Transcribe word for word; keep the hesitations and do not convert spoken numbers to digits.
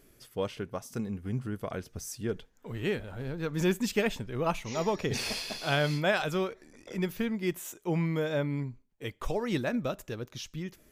vorstellt, was dann in Wind River alles passiert. Oh je, ich habe jetzt nicht gerechnet, Überraschung, aber okay. ähm, naja, also in dem Film geht es um ähm, Corey Lambert, der wird gespielt